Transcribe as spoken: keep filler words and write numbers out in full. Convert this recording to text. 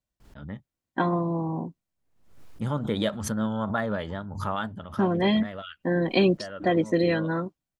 よね。ああ。日本って、いや、もうそのままバイバイじゃん。もう顔あんたの顔見たくないわ。うん、縁切ったりするよな。